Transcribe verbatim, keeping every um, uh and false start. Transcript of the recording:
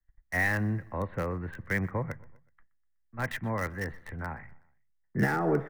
and also the Supreme Court. Much more of this tonight. Now it's